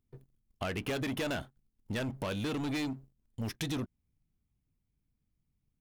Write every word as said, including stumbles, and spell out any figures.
അടിക്കാതിരിക്കാനാ ഞാൻ പല്ലെറുമുകയും മുഷ്ടിച്ചുരു